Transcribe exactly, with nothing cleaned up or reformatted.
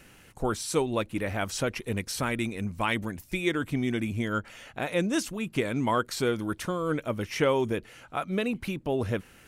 Of course, so lucky to have such an exciting and vibrant theater community here. Uh, and this weekend marks uh, the return of a show that uh, many people have